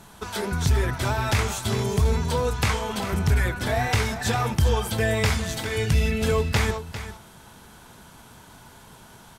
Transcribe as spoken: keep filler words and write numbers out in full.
Încerca, nu știu încotro mă întreb. Pe aici am fost, de aici venim, eu cred.